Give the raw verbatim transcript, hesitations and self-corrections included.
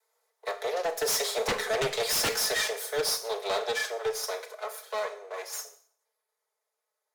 Er bildete sich in der Königlich Sächsischen Fürsten- und Landesschule Sankt Afra in Meißen.